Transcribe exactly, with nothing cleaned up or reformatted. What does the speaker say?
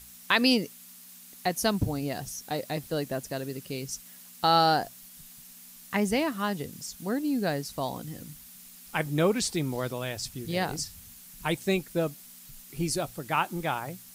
I mean, at some point, yes. I, I feel like that's got to be the case. Uh, Isaiah Hodgins, where do you guys fall on him? I've noticed him more the last few days. Yeah. I think the he's a forgotten guy.